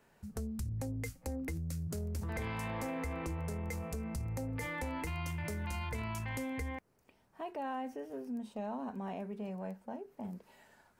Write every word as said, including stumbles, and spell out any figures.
Hi guys, this is Michelle at My Everyday Wife Life, and